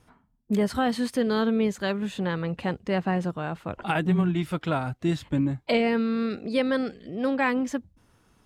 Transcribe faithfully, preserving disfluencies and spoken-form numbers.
Jeg tror, jeg synes, det er noget af det mest revolutionære, man kan. Det er faktisk at røre folk. Ej, det må du lige forklare. Det er spændende. Øhm, jamen, nogle gange så